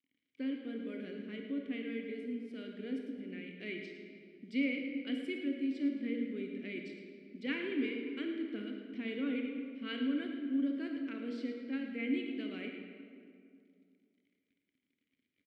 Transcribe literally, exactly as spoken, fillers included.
स्तर पर बढ़ल हाइपोथायरॉयडिज्म ग्रस्त भेनाइ अछि जे अस्सी प्रतिशत धरि होइत अछि, जाहिमे अंततः थायराइड हार्मोनक पूरकक आवश्यकता दैनिक दवाई